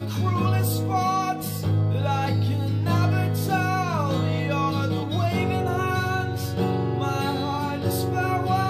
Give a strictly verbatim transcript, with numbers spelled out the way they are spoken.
Cruelest spots, like an avatar, you're the waving hands, my heart is far.